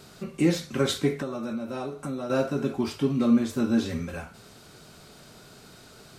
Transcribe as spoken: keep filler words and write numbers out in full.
És respecte a la de Nadal en la data de costum del mes de desembre.